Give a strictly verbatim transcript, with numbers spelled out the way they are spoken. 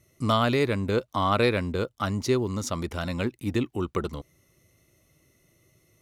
നാല് രണ്ട് ആറ് രണ്ട് അഞ്ച് ഒന്ന് സംവിധാനങ്ങൾ ഇതിൽ ഉൾപ്പെടുന്നു.